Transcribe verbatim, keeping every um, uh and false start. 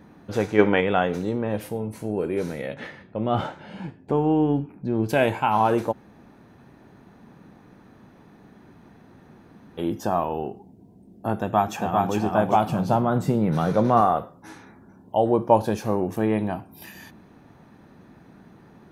就叫美麗，唔知咩歡呼嗰啲咁嘅嘢，咁啊都要真係敲下啲歌。你就啊第八場，好似第八場三班千二米，咁啊我會搏隻翠湖飛鷹㗎。